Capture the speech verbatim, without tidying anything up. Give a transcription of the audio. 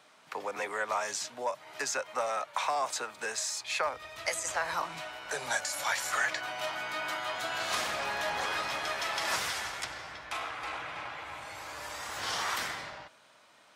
But when they realise what is at the heart of this show. This is our home. Then let's fight for it.